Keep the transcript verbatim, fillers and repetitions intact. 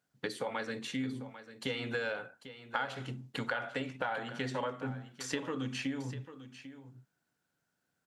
pessoal mais antigo, pessoal mais antigo que, ainda, que ainda acha que, que o cara tem que estar ali, que ele só vai ser produtivo. Ser produtivo.